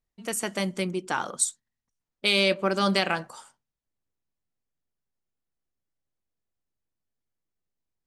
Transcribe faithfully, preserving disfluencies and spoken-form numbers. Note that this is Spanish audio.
setenta invitados. Eh, ¿por dónde arranco?